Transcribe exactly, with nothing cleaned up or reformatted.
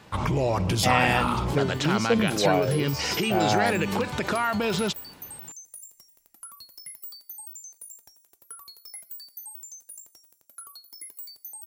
Claude Desire. And by the time I got through with him, he was ready to quit the car business.